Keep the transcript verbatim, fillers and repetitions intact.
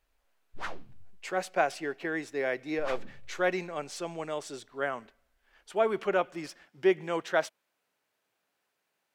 Trespass here carries the idea of treading on someone else's ground. That's why we put up these big no trespass